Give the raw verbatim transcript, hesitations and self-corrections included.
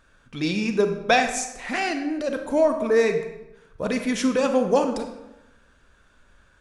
Be the best hand at a cork leg, but if you should ever want it,